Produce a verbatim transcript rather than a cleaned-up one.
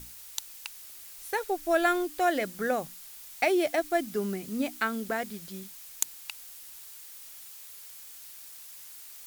Seƒoƒo la ŋutɔ le blɔ eye eƒe dome nye aŋgbaɖiɖi.